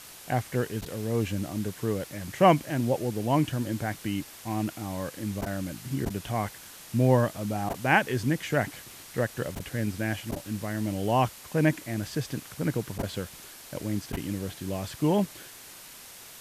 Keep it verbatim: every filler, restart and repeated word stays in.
after its erosion under Pruitt and Trump, and what will the long-term impact be on our environment? Here to talk more about that is Nick Schreck, director of the Transnational Environmental Law Clinic and assistant clinical professor at Wayne State University Law School.